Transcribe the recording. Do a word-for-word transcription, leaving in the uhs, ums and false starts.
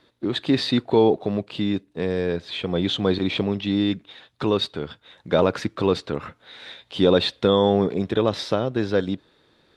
Eu esqueci qual- como que é, se chama isso, mas eles chamam de cluster, Galaxy Cluster, que elas estão entrelaçadas ali